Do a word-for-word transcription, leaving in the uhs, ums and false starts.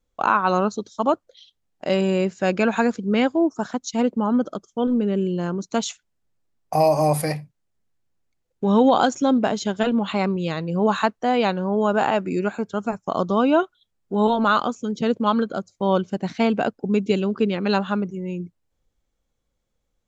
وقع على راسه اتخبط. آه، فجاله حاجة في دماغه فخد شهادة معاملة أطفال من المستشفى. اه اه فاهم. وهو أصلا بقى شغال محامي، يعني هو حتى يعني هو بقى بيروح يترافع في قضايا وهو معاه أصلا شهادة معاملة أطفال. فتخيل بقى الكوميديا اللي ممكن يعملها محمد هنيدي.